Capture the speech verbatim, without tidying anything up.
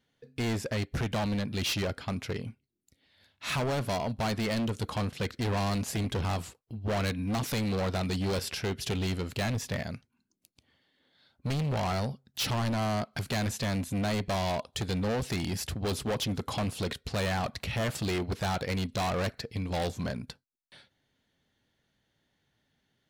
is a predominantly Shia country. However, by the end of the conflict, Iran seemed to have wanted nothing more than the U S troops to leave Afghanistan. Meanwhile, China, Afghanistan's neighbor to the northeast, was watching the conflict play out carefully without any direct involvement.